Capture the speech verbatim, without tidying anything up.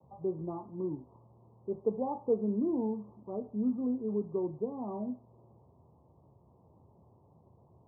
does not move. If the block doesn't move, right, usually it would go down